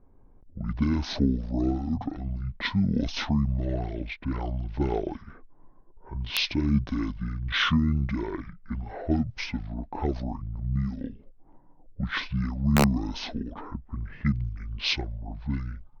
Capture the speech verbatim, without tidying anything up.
We therefore rode only two or three miles down the valley, and stayed there the ensuing day in hopes of recovering the mule, which the arriero thought had been hidden in some ravine.